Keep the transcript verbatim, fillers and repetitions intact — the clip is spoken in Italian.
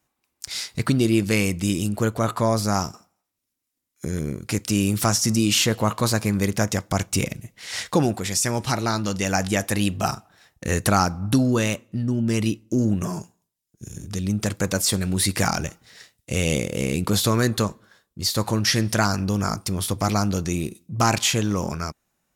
e quindi rivedi in quel qualcosa eh, che ti infastidisce qualcosa che in verità ti appartiene. Comunque, cioè, stiamo parlando della diatriba eh, tra due numeri uno eh, dell'interpretazione musicale, e, e in questo momento mi sto concentrando un attimo, sto parlando di Barcellona.